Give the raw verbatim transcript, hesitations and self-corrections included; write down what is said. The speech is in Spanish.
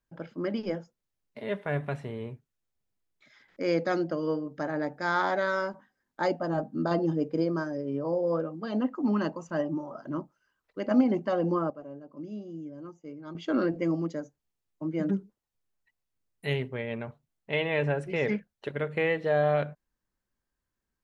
perfumerías. Epa, epa, sí. Eh, tanto para la cara, hay para baños de crema de oro. Bueno, es como una cosa de moda, ¿no? Porque también está de moda para la comida, no sé. A mí- Yo no le tengo muchas confianza. Y bueno, anyway, ¿sabes Y sí, qué? Yo creo que ya